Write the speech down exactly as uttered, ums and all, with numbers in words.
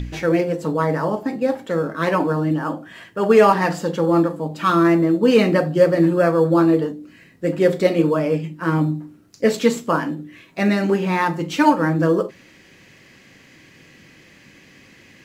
Sure, maybe it's a white elephant gift, or I don't really know. But we all have such a wonderful time, and we end up giving whoever wanted it, the gift anyway. Um, it's just fun. And then we have the children, the